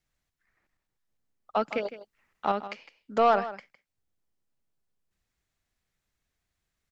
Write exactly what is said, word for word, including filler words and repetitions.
اوكي. اوكي، دورك.